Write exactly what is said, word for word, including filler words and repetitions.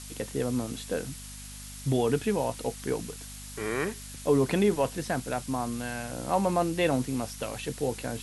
negativa mönster. Både privat och på jobbet. Mm. Och då kan det ju vara till exempel att man, ja, men man det är någonting man stör sig på kanske.